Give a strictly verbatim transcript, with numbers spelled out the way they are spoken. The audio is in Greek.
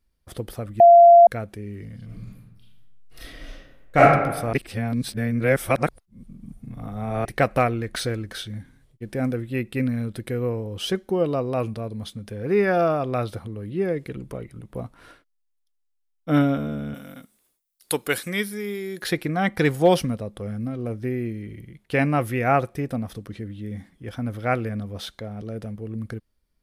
αυτό που θα βγει κάτι κάτι που θα είχε αν είναι ρέφα την κατάλληλη εξέλιξη. Γιατί αν δεν βγει εκείνη το καιρό sequel, αλλάζουν τα άτομα στην εταιρεία, αλλάζει τεχνολογία κλπ. κλπ. Ε, το παιχνίδι ξεκινάει ακριβώς μετά το ένα, δηλαδή και ένα βι αρ, τι ήταν αυτό που είχε βγει. Είχαν βγάλει ένα βασικά, αλλά ήταν πολύ μικρή